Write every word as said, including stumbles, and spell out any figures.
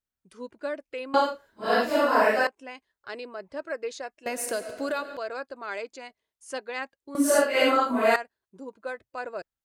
धूपगड तेमक मध्य भारतांतलें आनी मध्य प्रदेशांतले सतपुरा पर्वतमाळेचें सगळ्यांत ऊंच तेमक म्हळ्यार धूपगड पर्वत.